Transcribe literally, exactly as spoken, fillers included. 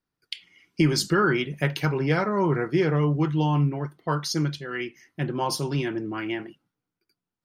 He was buried at Caballero Rivera Woodlawn North Park Cemetery and Mausoleum in Miami.